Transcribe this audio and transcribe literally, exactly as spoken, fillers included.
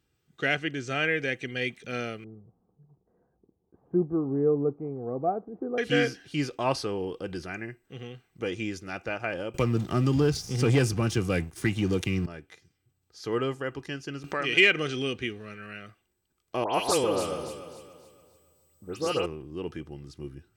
graphic designer that can make um, super real looking robots and shit like he's, that. He's also a designer, mm-hmm. but he's not that high up on the on the list. Mm-hmm. So he has a bunch of like freaky looking like sort of replicants in his apartment. Yeah, he had a bunch of little people running around. Oh, also, uh, there's a lot of little people in this movie.